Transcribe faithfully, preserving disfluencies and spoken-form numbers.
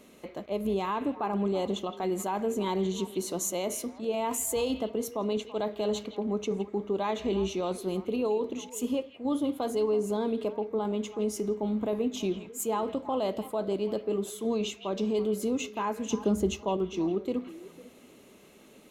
é viável para mulheres localizadas em áreas de difícil acesso e é aceita principalmente por aquelas que, por motivos culturais, religiosos, entre outros, se recusam em fazer o exame que é popularmente conhecido como preventivo. Se a autocoleta for aderida pelo SUS, pode reduzir os casos de câncer de colo de útero